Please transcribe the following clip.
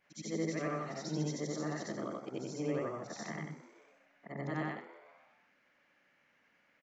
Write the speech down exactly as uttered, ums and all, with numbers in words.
zero has means it's less than what the zero has n. And that